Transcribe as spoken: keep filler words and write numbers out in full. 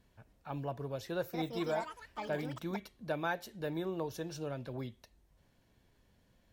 amb l'aprovació definitiva de vint-i-vuit de maig de mil nou-cents noranta-vuit.